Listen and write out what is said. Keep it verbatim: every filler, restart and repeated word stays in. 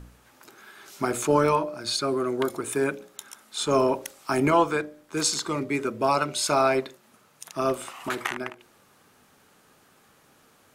My foil, I'm still going to work with it. So I know that this is going to be the bottom side of my connector.